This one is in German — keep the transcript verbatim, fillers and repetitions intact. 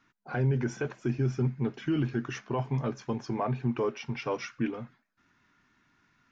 Einige Sätze hier sind natürlicher gesprochen als von so manchem deutschen Schauspieler.